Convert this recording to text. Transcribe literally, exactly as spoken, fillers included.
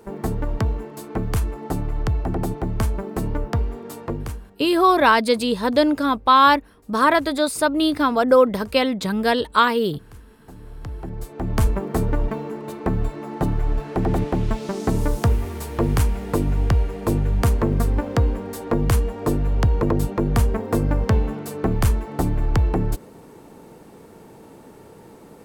इहो राज्य जी हदुनि खां पार भारत जो सभिनी खां वॾो ढकियल झंगल आहे।